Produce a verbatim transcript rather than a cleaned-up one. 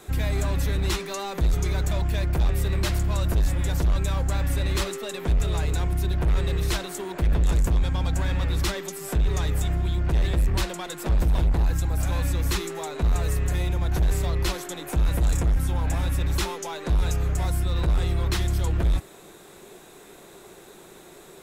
K Ultra and the Eagle Eye Vision. We got cokehead cops and a metropolitan. We got strung out raps and they always play the victim light. Now to the ground in the shadows, so we'll kick the lights. Coming by my grandmother's grave with the city lights. Even when you gay, you're surrounded by the time slow. Eyes in my skull, still see white lines. Pain in my chest, saw crushed many times. Like rappers on my mind, said these small white lines. Parts of the line, you gon' get your win.